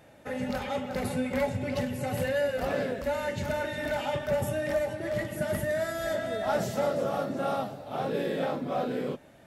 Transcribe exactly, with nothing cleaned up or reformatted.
Abbası yoktu kimsesi, Kâkberin Abbası yoktu kimsesi. Aşhadu enne Aliyen veli.